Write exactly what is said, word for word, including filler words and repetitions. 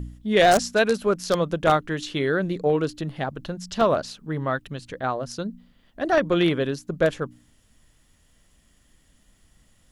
"Yes, that is what some of the doctors here and the oldest inhabitants tell us," remarked Mister Allison, "and I believe it is the better